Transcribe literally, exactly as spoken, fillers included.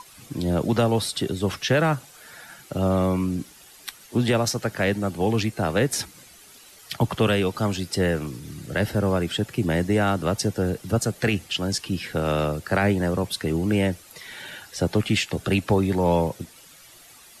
udalosť zo včera. Um, udiala sa taká jedna dôležitá vec, o ktorej okamžite referovali všetky médiá. dvadsaťtri členských uh, krajín Európskej únie sa totiž to pripojilo